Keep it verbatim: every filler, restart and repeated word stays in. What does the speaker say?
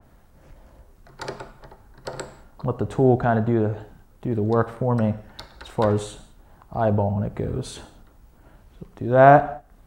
let the tool kind of do the, do the work for me as far as eyeballing it goes. So do that.